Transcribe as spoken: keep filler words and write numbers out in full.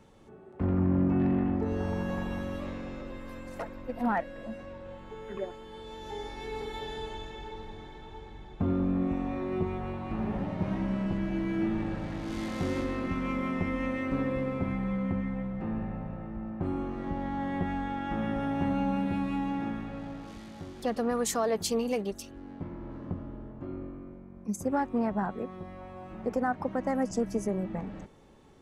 Kita mati. Udah. क्या तुम्हें वो शॉल अच्छी नहीं लगी थी? ऐसी बात नहीं है भाभी, लेकिन आपको पता है मैं चीप चीजें नहीं पहनती।